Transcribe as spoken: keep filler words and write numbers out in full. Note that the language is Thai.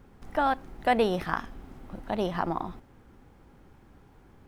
ก็ก็ดีค่ะก็ดีค่ะหมอ